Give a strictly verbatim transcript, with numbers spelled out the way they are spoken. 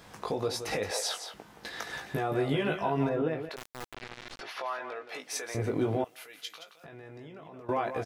call this tests. Now the unit on their left is to find the repeat settings that we want for each clip, and then the unit on the right is